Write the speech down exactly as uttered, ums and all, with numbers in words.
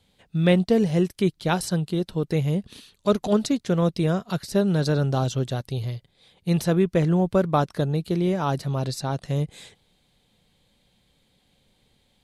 mental health के क्या संकेत होते हैं और कौन सी चुनौतियां अक्सर नज़रअंदाज हो जाती हैं, इन सभी पहलुओं पर बात करने के लिए आज हमारे साथ हैं